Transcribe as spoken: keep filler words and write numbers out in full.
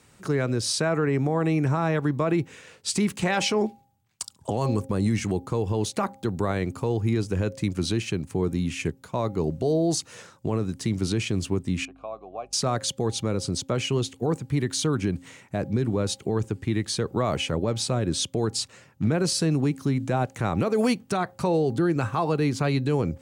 On this Saturday morning. Hi, everybody. Steve Cashel, along with my usual co-host, Doctor Brian Cole. He is the head team physician for the Chicago Bulls, one of the team physicians with the Chicago White Sox, sports medicine specialist, orthopedic surgeon at Midwest Orthopedics at Rush. Our website is sports medicine weekly dot com. Another week, Doc Cole, during the holidays. How you doing?